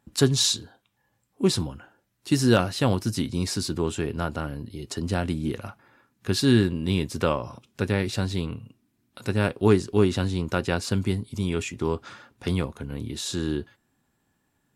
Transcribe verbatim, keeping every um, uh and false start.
真实。为什么呢？其实啊，像我自己已经四十多岁，那当然也成家立业了。可是你也知道，大家相信，大家我也我也相信，大家身边一定有许多朋友，可能也是